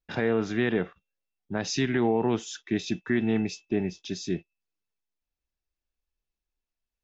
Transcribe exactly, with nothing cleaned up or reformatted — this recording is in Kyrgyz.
Михаил Зверев — насилий орус, кесипкөй немис теннисчиси.